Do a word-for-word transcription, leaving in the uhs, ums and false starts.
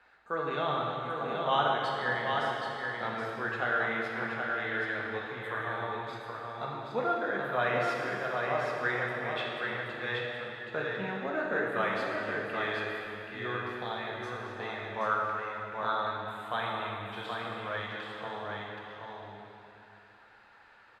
Early on, early a lot of experience, a lot of experience um, with retirees, retirees, you know, looking for homes. Um, what other advice, or advice, great information for you today, but you know, what other advice would you give your clients as they embark on finding just the right home?